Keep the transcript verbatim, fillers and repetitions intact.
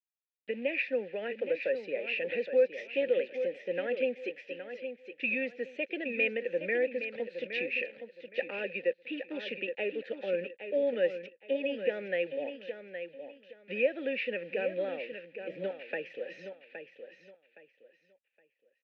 The National Rifle Association has worked steadily since the nineteen sixties to use the Second Amendment of America's Constitution to argue that people should be able to own almost any gun they want. The evolution of gun love is not faceless.